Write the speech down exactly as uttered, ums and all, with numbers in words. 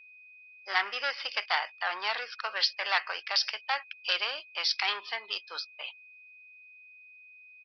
Lanbide heziketa eta oinarrizko bestelako ikasketak ere eskaintzen dituzte.